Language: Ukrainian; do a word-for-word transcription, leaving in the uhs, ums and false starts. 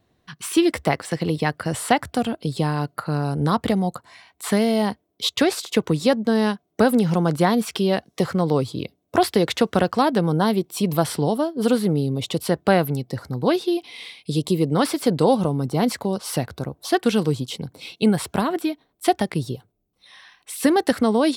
Civic Tech взагалі як сектор, як е, напрямок – це щось, що поєднує певні громадянські технології. Просто якщо перекладемо навіть ці два слова, зрозуміємо, що це певні технології, які відносяться до громадянського сектору. Все дуже логічно. І насправді це так і є. З цими технологіями